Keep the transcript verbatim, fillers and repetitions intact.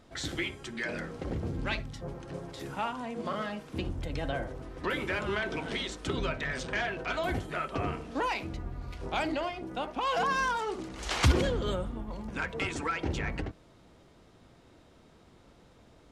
feet together. Right. Tie my feet together. Bring that mantelpiece to the desk and anoint the palm. Right. Anoint the palm. That is right, Jack.